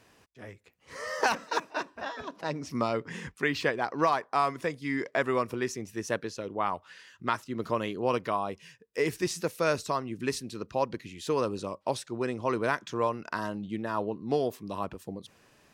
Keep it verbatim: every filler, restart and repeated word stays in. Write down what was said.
Jake. Thanks, Mo. Appreciate that. Right. Um, thank you, everyone, for listening to this episode. Wow. Matthew McConaughey, what a guy. If this is the first time you've listened to the pod because you saw there was an Oscar-winning Hollywood actor on and you now want more from the High Performance